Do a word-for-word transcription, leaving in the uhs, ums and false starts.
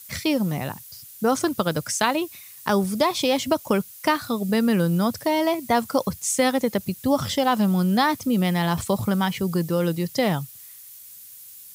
קחיר מאילת. באופן פרדוקסלי, העובדה שיש בה כל כך הרבה מלונות כאלה, דווקא עוצרת את הפיתוח שלה ומונעת ממנה להפוך למשהו גדול עוד יותר.